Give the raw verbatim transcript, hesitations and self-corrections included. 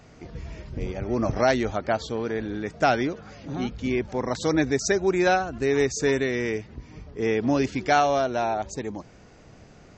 Eh, algunos rayos acá sobre el estadio. Ajá. Y que por razones de seguridad debe ser eh, eh, modificada la ceremonia.